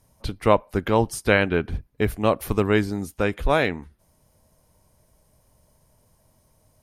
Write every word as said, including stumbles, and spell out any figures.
to drop the gold standard, if not for the reasons they claim.